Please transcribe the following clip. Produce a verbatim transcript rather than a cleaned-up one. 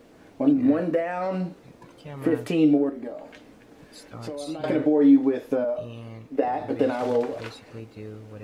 One, one down, camera. fifteen more to go. Starts so I'm not going to bore you with uh, that, but then I will basically do whatever.